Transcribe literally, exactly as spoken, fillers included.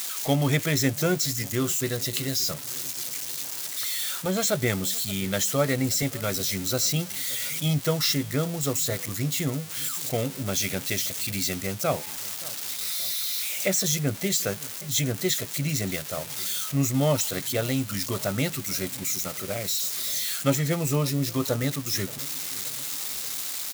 como representantes de Deus perante a criação. Mas nós sabemos que na história nem sempre nós agimos assim, e então chegamos ao século vinte e um com uma gigantesca crise ambiental. Essa gigantesca, gigantesca crise ambiental nos mostra que, além do esgotamento dos recursos naturais, nós vivemos hoje um esgotamento dos recursos